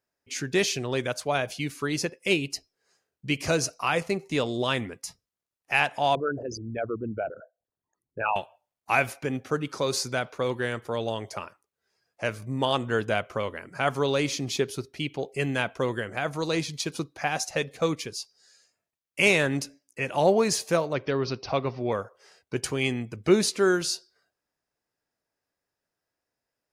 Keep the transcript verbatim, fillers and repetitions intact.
traditionally, that's why I have Hugh Freeze at eight, because I think the alignment at Auburn has never been better. Now, I've been pretty close to that program for a long time, have monitored that program, have relationships with people in that program, have relationships with past head coaches. And it always felt like there was a tug of war between the boosters,